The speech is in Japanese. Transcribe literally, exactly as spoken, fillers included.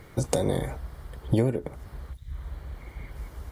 だったね。夜